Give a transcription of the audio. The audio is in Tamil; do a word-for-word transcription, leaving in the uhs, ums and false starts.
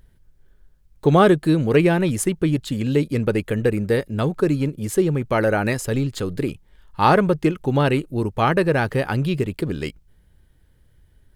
குமாருக்கு முறையான இசைப் பயிற்சி இல்லை என்பதைக் கண்டறிந்த நௌகரியின் இசையமைப்பாளரான சலீல் சௌத்ரி, ஆரம்பத்தில் குமாரை ஒரு பாடகராக அங்கீகரிக்கவில்லை.